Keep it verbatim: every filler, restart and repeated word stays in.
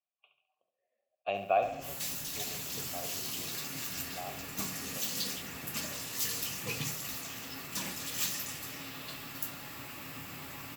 Ein weiteres historisches Beispiel ist die Lage.